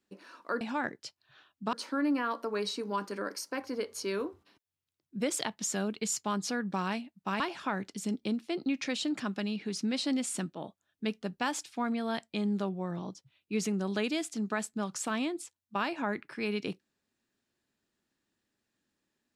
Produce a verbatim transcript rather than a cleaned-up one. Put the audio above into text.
or heart, but turning out the way she wanted or expected it to. This episode is sponsored by ByHeart, is an infant nutrition company whose mission is simple: make the best formula in the world. Using the latest in breast milk science, ByHeart created a